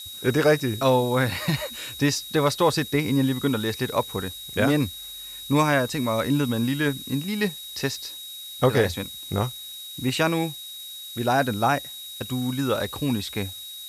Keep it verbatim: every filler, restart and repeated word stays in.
Ja, det er rigtigt. Og øh, det, det var stort set det, inden jeg lige begyndte at læse lidt op på det. Ja. Men nu har jeg tænkt mig at indlede med en lille, en lille test. Okay. Nå. Hvis jeg nu vil lege den leg, at du lider af kroniske